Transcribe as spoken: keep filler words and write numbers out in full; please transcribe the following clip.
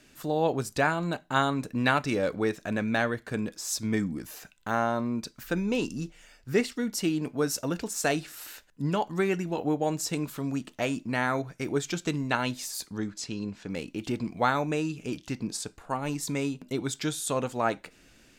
floor was Dan and Nadia with an American Smooth. And for me, this routine was a little safe. Not really what we're wanting from week eight now. It was just a nice routine for me. It didn't wow me. It didn't surprise me. It was just sort of like